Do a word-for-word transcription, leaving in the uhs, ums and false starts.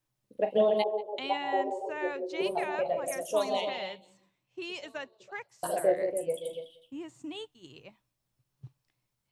And so Jacob, like I was telling the kids, he is a trickster. He is sneaky.